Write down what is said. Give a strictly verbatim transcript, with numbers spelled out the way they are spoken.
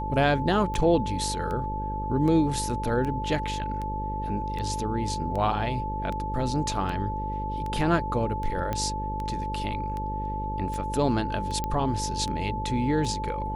What I have now told you, sir, removes the third objection, and is the reason why, at the present time, he cannot go to Paris to the king, in fulfillment of his promises made two years ago.